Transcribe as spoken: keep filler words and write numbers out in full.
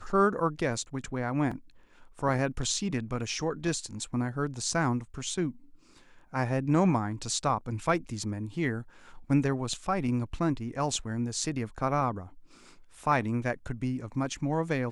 heard or guessed which way I went, for I had proceeded but a short distance when I heard the sound of pursuit. I had no mind to stop and fight these men here, when there was fighting aplenty elsewhere in the city of Carabra, fighting that could be of much more avail